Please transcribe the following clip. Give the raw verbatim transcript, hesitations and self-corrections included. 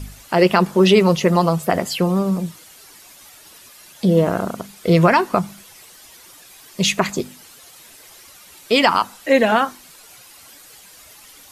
avec un projet éventuellement d'installation. Et, euh, et voilà, quoi. Et je suis partie. Et là... Et là...